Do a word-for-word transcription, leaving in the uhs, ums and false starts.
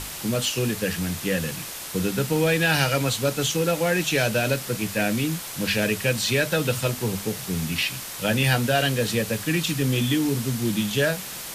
حکومت سولې ته ژمنتیا لري، خو د ده په وینا هغه مثبته سوله غواړي چې عدالت پکې تامین، مشارکت زیات او د خلکو حقوق خوندي شي. غني همدارنګه زیاته کړي چې د ملي اردو بودیجه